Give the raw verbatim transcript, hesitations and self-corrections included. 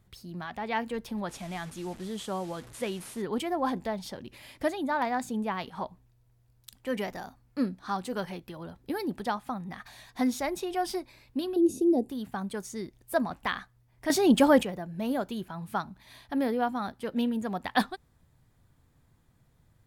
批嘛，大家就听我前两集，我不是说我这一次我觉得我很断舍离，可是你知道来到新家以后就觉得嗯好，这个可以丢了，因为你不知道放哪。很神奇，就是明明新的地方就是这么大，可是你就会觉得没有地方放，那没有地方放就明明这么大